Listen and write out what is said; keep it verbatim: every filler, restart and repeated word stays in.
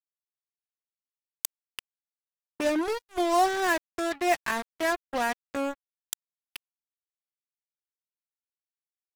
Gbemumuwo hã to ɖe atsiaƒua to.